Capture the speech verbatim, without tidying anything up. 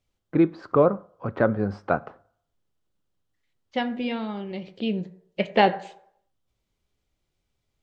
¿Creep Score o Champion Stat? Champion Skin Stats.